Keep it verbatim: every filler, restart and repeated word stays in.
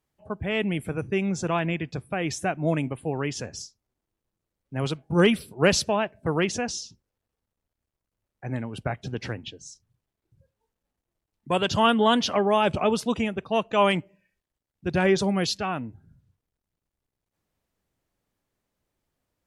prepared me for the things that I needed to face that morning before recess. And there was a brief respite for recess, and then it was back to the trenches. By the time lunch arrived, I was looking at the clock going, the day is almost done.